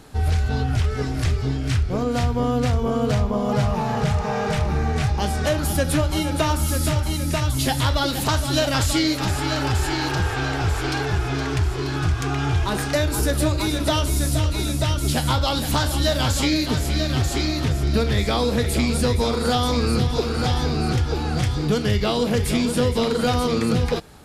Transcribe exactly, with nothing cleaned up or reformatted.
مولا مولا مولا مولا از ارث تو این بس که ابوالفضل رشید از ارث تو این بس که ابوالفضل رشید دو نگاه تیز و بران دو نگاه تیز و بران